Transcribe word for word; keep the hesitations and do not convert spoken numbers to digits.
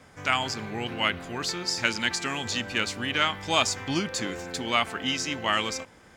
thousand worldwide courses, has an external G P S readout, plus Bluetooth to allow for easy wireless